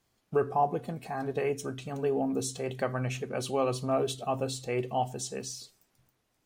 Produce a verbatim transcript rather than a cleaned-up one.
Republican candidates routinely won the state governorship as well as most other state offices.